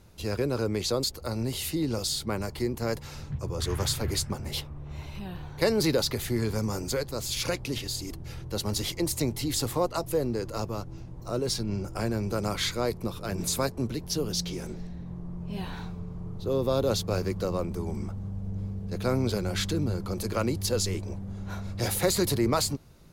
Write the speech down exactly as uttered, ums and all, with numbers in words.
Ich erinnere mich sonst an nicht viel aus meiner Kindheit, aber sowas vergisst man nicht. Ja. Kennen Sie das Gefühl, wenn man so etwas Schreckliches sieht, dass man sich instinktiv sofort abwendet, aber alles in einem danach schreit, noch einen zweiten Blick zu riskieren? Ja. So war das bei Victor Von Doom. Der Klang seiner Stimme konnte Granit zersägen. Er fesselte die Massen